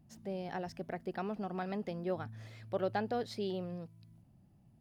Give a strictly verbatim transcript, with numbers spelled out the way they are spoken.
de, a las que practicamos normalmente en yoga. Por lo tanto, si